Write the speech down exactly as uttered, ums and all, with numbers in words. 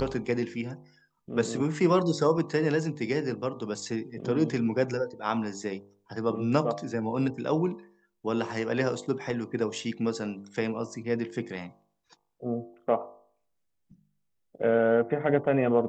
تتجادل فيها، بس م- بيبقى في برضه ثوابت تانية لازم تجادل برضه، بس م- طريقة المجادلة بقى تبقى عاملة ازاي؟ هتبقى م- بالنقد صح. زي ما قلنا في الأول، ولا هيبقى ليها أسلوب حلو كده وشيك مثلا؟ فاهم قصدي؟ هي دي الفكرة يعني. م- صح. آه، في حاجة تانية برضه.